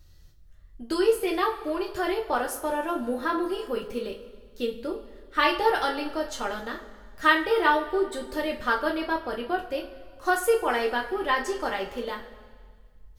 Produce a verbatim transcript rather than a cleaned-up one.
ଦୁଇ ସେନା ପୁଣି ଥରେ ପରସ୍ପରର ମୁହାଁମୁହିଁ ହୋଇଥିଲେ, କିନ୍ତୁ ହାଇଦର ଅଲ୍ଲୀଙ୍କ ଛଳନା ଖାଣ୍ଡେ ରାଓଙ୍କୁ ଯୁଦ୍ଧରେ ଭାଗ ନେବା ପରିବର୍ତ୍ତେ ଖସି ପଳାଇବାକୁ ରାଜି କରାଇଥିଲା ।